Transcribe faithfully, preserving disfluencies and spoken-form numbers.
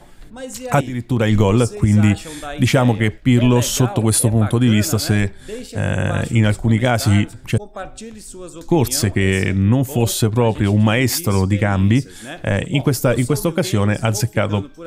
addirittura il gol, quindi diciamo che Pirlo sotto questo punto di vista, se eh, in alcuni casi c'è corse che non fosse proprio un maestro di cambi, eh, in questa in questa occasione ha azzeccato